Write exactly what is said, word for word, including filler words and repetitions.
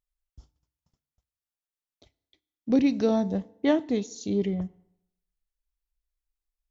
бригада пятая серия